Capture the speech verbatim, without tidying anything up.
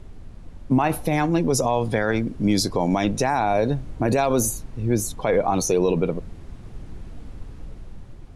My family was all very musical. My dad, my dad was, he was quite honestly a little bit of a